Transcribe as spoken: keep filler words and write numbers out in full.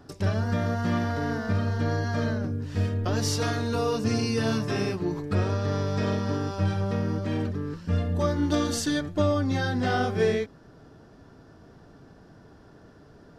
Pasan los días de buscar, cuando se pone a navegar.